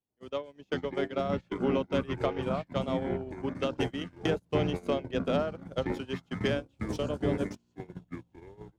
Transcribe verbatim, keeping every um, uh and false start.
Udało mi się go wygrać u loterii Kamila, kanału Budda T V. Jest to Nissan G T R R trzydzieści pięć, przerobiony